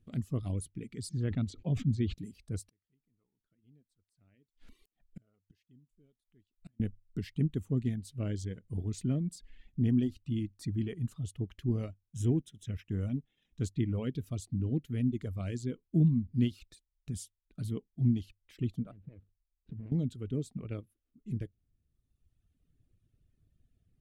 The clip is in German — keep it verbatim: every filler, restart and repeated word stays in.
ein Vorausblick. Es ist ja ganz offensichtlich, dass der Krieg in der Ukraine zurzeit äh, bestimmt wird durch eine bestimmte Vorgehensweise Russlands, nämlich die zivile Infrastruktur so zu zerstören, dass die Leute fast notwendigerweise, um nicht das, also um nicht schlicht und einfach zu verhungern, zu verdursten oder in der